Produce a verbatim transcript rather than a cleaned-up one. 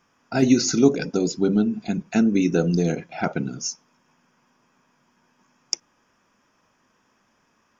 I used to look at those women and envy them their happiness.